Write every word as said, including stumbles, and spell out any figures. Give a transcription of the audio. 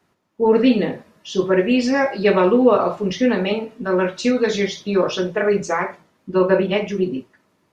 Coordina, supervisa i avalua el funcionament de l'Arxiu de Gestió Centralitzat del Gabinet Jurídic.